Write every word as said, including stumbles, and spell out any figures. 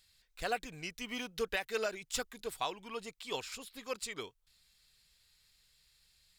খেলাটির নীতিবিরুদ্ধ ট্যাকল আর ইচ্ছাকৃত ফাউলগুলো যে কি অস্বস্তিকর ছিল!